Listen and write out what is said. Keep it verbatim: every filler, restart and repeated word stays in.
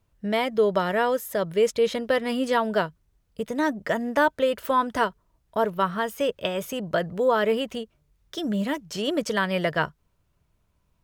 मैं दोबारा उस सबवे स्टेशन पर नहीं जाऊँगा। इतना गंदा प्लेटफ़ॉर्म था और वहाँ से ऐसी बदबू आ रही थी कि मेरा जी मिचलाने लगा।